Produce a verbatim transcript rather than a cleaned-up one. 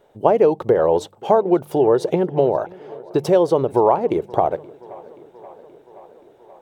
white oak barrels, hardwood floors, and more. Details on the variety of product